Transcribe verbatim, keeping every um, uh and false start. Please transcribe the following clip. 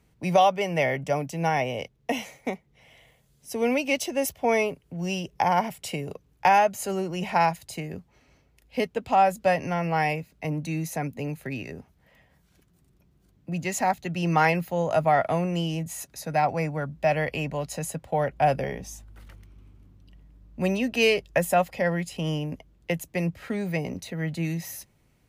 We've all been there. Don't deny it. So when we get to this point, we have to, absolutely have to, hit the pause button on life and do something for you. We just have to be mindful of our own needs so that way we're better able to support others. When you get a self-care routine, it's been proven to reduce